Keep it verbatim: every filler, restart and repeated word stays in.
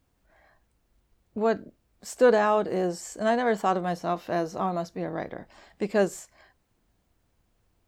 what stood out is, and I never thought of myself as, oh, I must be a writer, because